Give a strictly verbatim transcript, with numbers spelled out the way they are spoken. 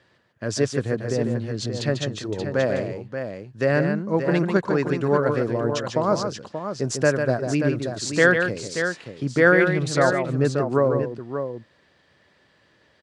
as if it had been his intention to obey, then opening quickly the door of a large closet, instead of that leading to the staircase, he buried himself amid the robe.